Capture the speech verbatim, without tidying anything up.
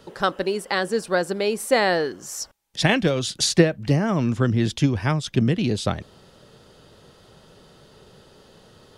companies, as his resume says. Santos stepped down from his two House committee assignments.